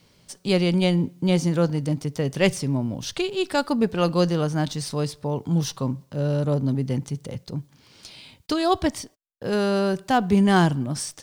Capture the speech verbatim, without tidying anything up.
jer je njen, njezin rodni identitet recimo muški i kako bi prilagodila znači svoj spol muškom e, rodnom identitetu. Tu je opet e, ta binarnost